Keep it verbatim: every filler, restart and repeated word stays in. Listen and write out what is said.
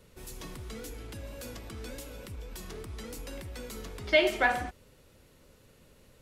Today's recipe